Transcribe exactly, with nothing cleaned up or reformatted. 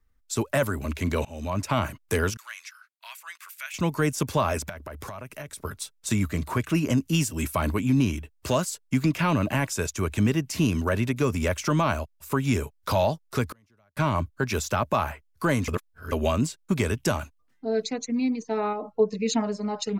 so everyone can go home on time. There's Grainger, offering professional-grade supplies backed by product experts, so you can quickly and easily find what you need. Plus, you can count on access to a committed team ready to go the extra mile for you. Call, click Grainger dot com, or just stop by. Grainger, the ones who get it done. Ceea ce mie mi s-a potrivit și am rezonat cel